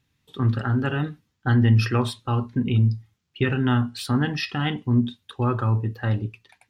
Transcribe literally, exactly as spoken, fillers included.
Unter anderem an den Schlossbauten in Pirna-Sonnenstein und Torgau beteiligt.